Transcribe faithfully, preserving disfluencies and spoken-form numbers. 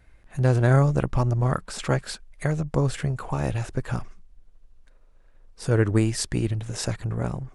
and as an arrow that upon the mark strikes ere the bowstring quiet hath become, so did we speed into the second realm.